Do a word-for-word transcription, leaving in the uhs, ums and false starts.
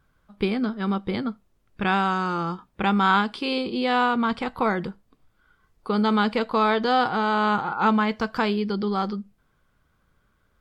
pena, é uma pena, pra, pra Maki, e a Maki acorda. Quando a Maki acorda, a, a Mai tá caída do lado